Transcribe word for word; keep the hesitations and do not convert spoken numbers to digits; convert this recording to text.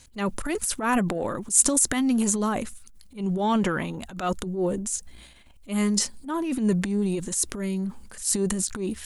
Now, Prince Ratibor was still spending his life in wandering about the woods, and not even the beauty of the spring could soothe his grief.